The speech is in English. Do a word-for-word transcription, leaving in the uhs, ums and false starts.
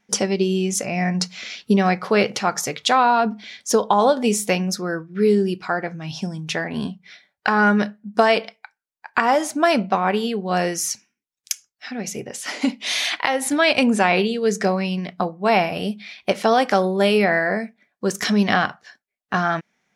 activities, and, you know, I quit toxic job. So all of these things were really part of my healing journey. Um, but as my body was, how do I say this? As my anxiety was going away, it felt like a layer was coming up. Um,